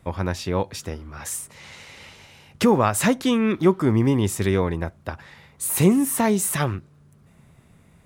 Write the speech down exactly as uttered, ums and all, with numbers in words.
お話をしています。今日は最近よく耳にするようになった繊細さん、